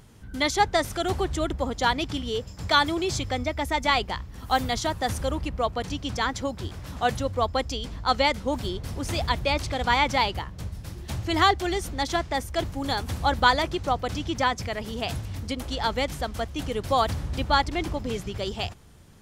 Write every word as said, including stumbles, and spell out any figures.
नशा तस्करों को चोट पहुंचाने के लिए कानूनी शिकंजा कसा जाएगा और नशा तस्करों की प्रॉपर्टी की जांच होगी और जो प्रॉपर्टी अवैध होगी उसे अटैच करवाया जाएगा। फिलहाल पुलिस नशा तस्कर पूनम और बाला की प्रॉपर्टी की जांच कर रही है, जिनकी अवैध संपत्ति की रिपोर्ट डिपार्टमेंट को भेज दी गई है।